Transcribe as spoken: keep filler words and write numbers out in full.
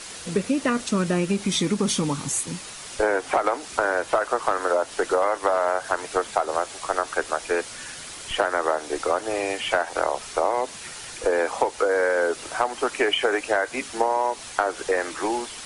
بخیر، در چهار دقیقه پیش رو با شما هستیم. سلام سرکار خانم رستگار و همینطور سلامت میکنم خدمت شنوندگان شهر آفتاب. خب همونطور که اشاره کردید ما از امروز